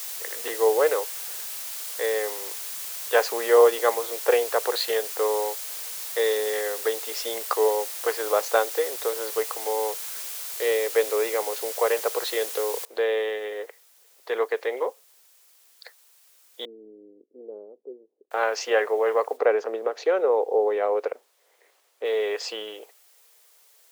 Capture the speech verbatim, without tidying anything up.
digo, bueno, eh, ya subió, digamos, un treinta por ciento, eh, veinticinco por ciento, pues es bastante. Entonces voy como, eh, vendo, digamos, un cuarenta por ciento de, de lo que tengo. Y nada, pues ah, si algo vuelvo a comprar esa misma acción o, o voy a otra. Eh, si,